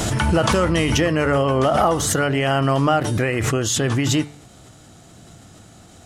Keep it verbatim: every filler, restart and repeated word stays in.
L'Attorney General australiano Mark Dreyfus visita